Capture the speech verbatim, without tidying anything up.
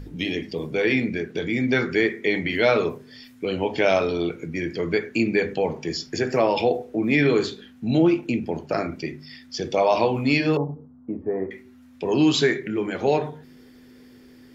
director de INDE, del INDER de Envigado, lo mismo que al director de Indeportes. Ese trabajo unido es muy importante. Se trabaja unido y se produce lo mejor